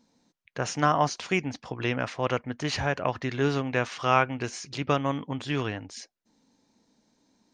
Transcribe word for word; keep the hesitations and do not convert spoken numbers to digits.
Das Nahost-Friedensproblem erfordert mit Sicherheit auch die Lösung der Fragen des Libanon und Syriens.